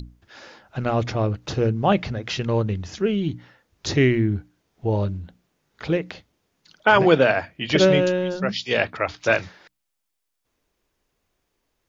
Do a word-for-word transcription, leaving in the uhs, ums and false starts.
And I'll try to turn my connection on in three, two, one, click. And we're there. You just Ta-da. Need to refresh the aircraft then.